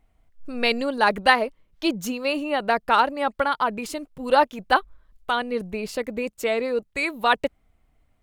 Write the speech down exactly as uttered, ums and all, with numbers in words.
ਮੈਨੂੰ ਲੱਗਦਾ ਹੈ ਕੀ ਜਿਵੇਂ ਹੀ ਅਦਾਕਾਰ ਨੇ ਆਪਣਾ ਆਡੀਸ਼ਨ ਪੂਰਾ ਕੀਤਾ, ਤਾਂ ਨਿਰਦੇਸ਼ਕ ਦੇ ਚਿਹਰੇ ਉੱਤੇ ਵੱਟ